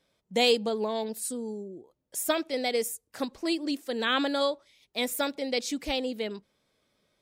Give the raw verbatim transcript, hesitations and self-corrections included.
they belong to something that is completely phenomenal and something that you can't even